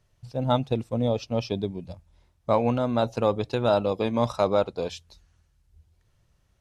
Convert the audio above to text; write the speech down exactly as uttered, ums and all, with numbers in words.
محسن هم تلفنی آشنا شده بودم و اونم از رابطه و علاقه ما خبر داشت.